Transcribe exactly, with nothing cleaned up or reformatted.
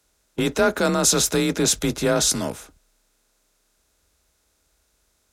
Итак, она состоит из пяти основ.